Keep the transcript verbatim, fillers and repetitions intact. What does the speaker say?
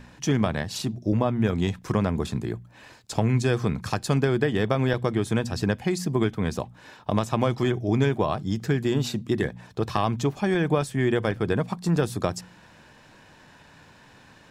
일주일 만에 십오만 명이 불어난 것인데요. 정재훈 가천대 의대 예방의학과 교수는 자신의 페이스북을 통해서 아마 삼월 구일 오늘과 이틀 뒤인 십일일 또 다음 주 화요일과 수요일에 발표되는 확진자 수가